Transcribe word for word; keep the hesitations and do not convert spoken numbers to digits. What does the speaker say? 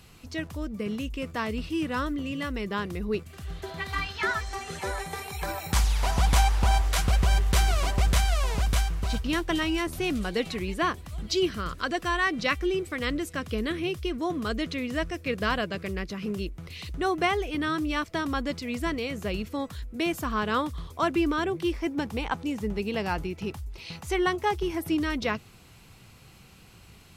Teacher को दिल्ली के तारीखी रामलीला मैदान में हुई। चिटियां कलाइयां से मदर टेरेसा। जी हाँ, अदाकारा जैकलीन फर्नांडिस का कहना है कि वो मदर टेरेसा का किरदार अदा करना चाहेंगी। नोबेल इनाम याफ्ता मदर टेरेसा ने ज़ईफों, बेसहाराओं और बीमारों की खिदमत में अपनी जिंदगी लगा दी थी। श्रीलंका की हसीना जैक